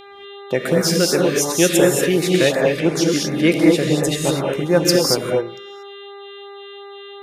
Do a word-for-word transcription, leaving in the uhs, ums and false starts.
Der Künstler demonstriert seine Fähigkeit, ein Glücksspiel in jeglicher Hinsicht manipulieren zu können.